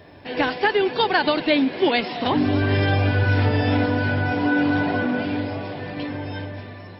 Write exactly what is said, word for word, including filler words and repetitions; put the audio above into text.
¿Casa de un cobrador de impuestos?